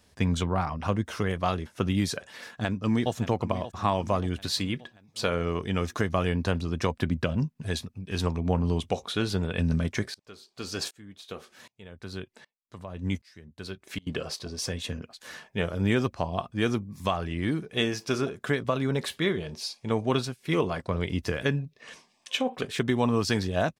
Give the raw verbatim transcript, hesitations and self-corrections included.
things around? How do we create value for the user? And, and we often talk about how value is perceived. So, you know, if create value in terms of the job to be done is is not one of those boxes in, in the matrix. Does does this food stuff, you know, does it provide nutrient? Does it feed us? Does it satiate us? You know, and the other part, the other value is, does it create value in experience? You know, what does it feel like when we eat it? And chocolate should be one of those things, yeah.